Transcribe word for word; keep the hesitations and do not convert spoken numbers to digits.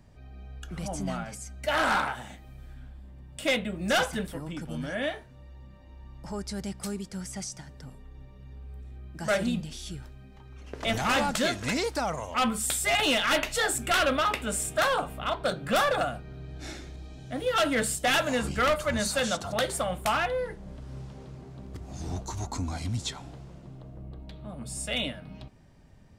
Oh my God! Can't do nothing for people, man. Right, he, if I just, I'm saying, I just got him out the stuff, out the gutter, and he out here stabbing his girlfriend and setting the place on fire. I'm saying.